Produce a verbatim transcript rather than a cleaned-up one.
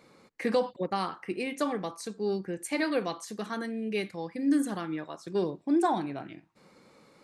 그것보다 그 일정을 맞추고 그 체력을 맞추고 하는 게 더 힘든 사람이어가지고 혼자 많이 다녀요.